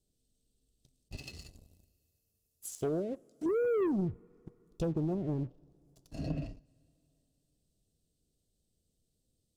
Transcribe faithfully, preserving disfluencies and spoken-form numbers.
Four. Woo! Taking that one.